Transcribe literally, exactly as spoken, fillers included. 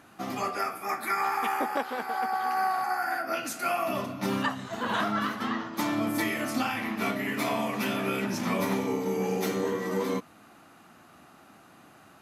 Motherfucker! Evanstone! Feels like a ducky on Evanstone.